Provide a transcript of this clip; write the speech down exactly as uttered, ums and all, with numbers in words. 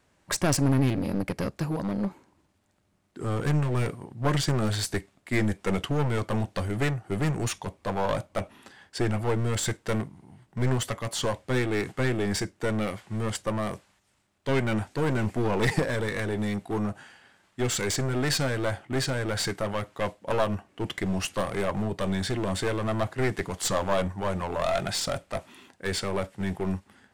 Onko tämä sellainen ilmiö, mikä te olette huomannut? En ole varsinaisesti kiinnittänyt huomiota, mutta hyvin, hyvin uskottavaa, että siinä voi myös sitten minusta katsoa peiliin, peiliin sitten myös tämä toinen, toinen puoli, eli, eli niin kuin, jos ei sinne lisäile, lisäile sitä vaikka alan tutkimusta ja muuta, niin silloin siellä nämä kriitikot saa vain, vain olla äänessä, että ei se ole niin kuin